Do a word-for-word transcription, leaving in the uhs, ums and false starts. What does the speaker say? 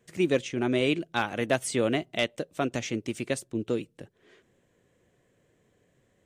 scriverci una mail a redazione at fantascientificast punto it.